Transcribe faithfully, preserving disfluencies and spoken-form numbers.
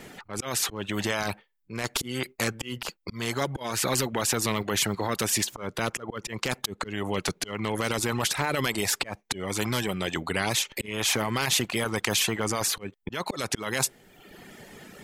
az az, hogy ugye neki eddig még abban az, azokban a szezonokban is, amikor hat assziszt felett átlagolt, ilyen kettő körül volt a turnover, azért most három egész kettő, az egy nagyon nagy ugrás, és a másik érdekesség az az, hogy gyakorlatilag ezt